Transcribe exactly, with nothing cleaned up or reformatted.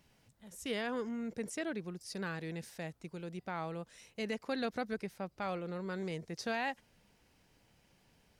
Eh sì, è un pensiero rivoluzionario in effetti quello di Paolo, ed è quello proprio che fa Paolo normalmente, cioè